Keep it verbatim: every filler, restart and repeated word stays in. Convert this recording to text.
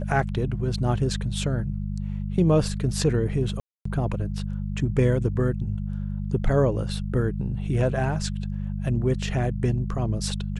acted was not his concern. He must consider his own competence to bear the burden, the perilous burden he had asked and which had been promised